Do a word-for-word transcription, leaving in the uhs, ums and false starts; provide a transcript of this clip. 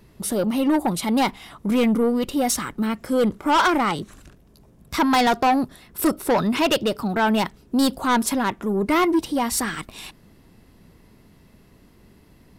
เสริมให้ลูกของฉันเนี่ยเรียนรู้วิทยาศาสตร์มากขึ้นเพราะอะไรทำไมเราต้องฝึกฝนให้เด็กๆของเราเนี่ยมีความฉลาดรู้ด้านวิทยาศาสตร์